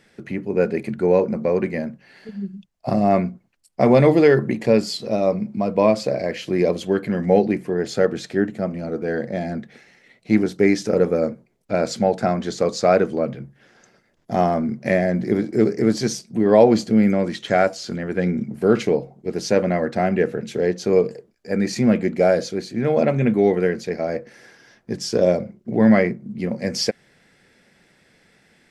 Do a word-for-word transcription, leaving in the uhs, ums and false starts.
the people that they could go out and about again. Mm-hmm. Um, I went over there because um, my boss actually, I was working remotely for a cybersecurity company out of there, and he was based out of a, a small town just outside of London. Um, and it was it, it was just, we were always doing all these chats and everything virtual with a seven hour time difference, right? So, and they seem like good guys. So I said, you know what, I'm going to go over there and say hi. It's uh, where my, you know, and